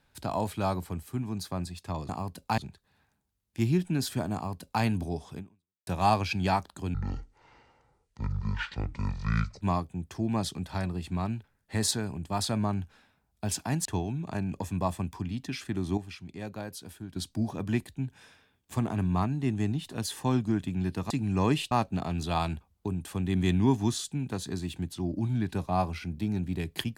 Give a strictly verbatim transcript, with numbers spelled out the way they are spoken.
der Auflage von fünfundzwanzigtausend. Art ein. Wir hielten es für eine Art Einbruch in literarischen Jagdgründen. Marken Thomas und Heinrich Mann, Hesse und Wassermann, als ein Turm ein offenbar von politisch-philosophischem Ehrgeiz erfülltes Buch erblickten, von einem Mann, den wir nicht als vollgültigen literarischen Leuchtdaten ansahen und von dem wir nur wussten, dass er sich mit so unliterarischen Dingen wie der Krieg